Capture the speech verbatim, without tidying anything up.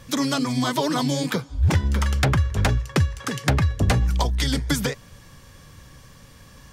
Truna nu mai vor la muncă. Ochii lipiți de